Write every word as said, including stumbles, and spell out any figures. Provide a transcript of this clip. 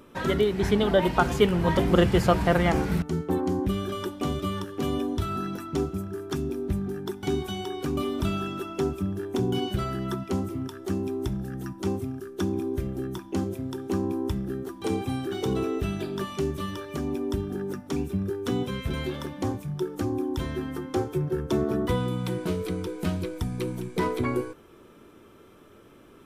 Jadi di sini udah divaksin untuk British Shorthair-nya.